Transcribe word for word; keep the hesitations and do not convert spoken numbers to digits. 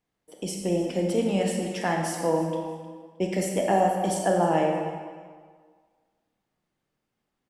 is being continuously transformed because the earth is alive.